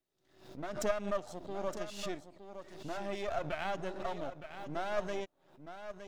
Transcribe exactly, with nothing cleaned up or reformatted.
من تأمل خطورة الشرك، ما هي أبعاد الأمر، ماذا